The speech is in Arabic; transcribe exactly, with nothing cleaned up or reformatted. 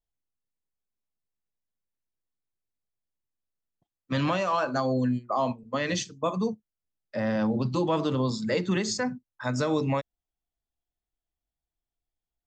من الميه، اه لو ال- اه من الميه نشرب برضه. آه وبتدوق برضه الرز، لقيته لسه هتزود ميه.